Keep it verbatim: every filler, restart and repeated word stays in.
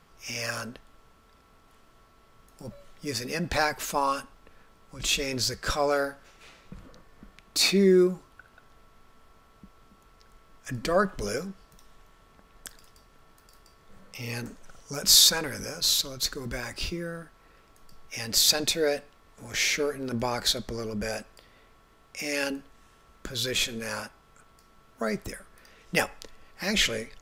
and we'll use an impact font. We'll change the color to a dark blue, and let's center this. So let's go back here and center it. We'll shorten the box up a little bit and position that right there. Now, actually,